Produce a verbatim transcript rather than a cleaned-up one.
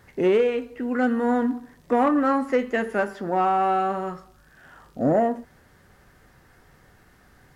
Et tout le monde commençait à s'asseoir. On